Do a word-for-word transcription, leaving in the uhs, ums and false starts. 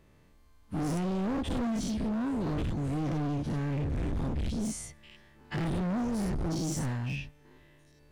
Nous allons automatiquement nous retrouver dans l'état le plus propice à de nouveaux apprentissages.